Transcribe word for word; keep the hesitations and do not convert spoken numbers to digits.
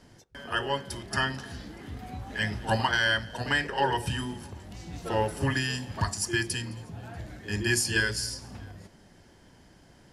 I want to thank and com um, commend all of you for fully participating in this year's